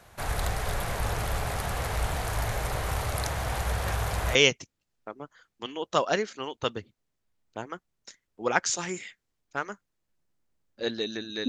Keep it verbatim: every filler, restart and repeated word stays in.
حياتك، فاهمه؟ من نقطه الف لنقطه ب، فاهمه؟ والعكس صحيح، فاهمه؟ ال ال ال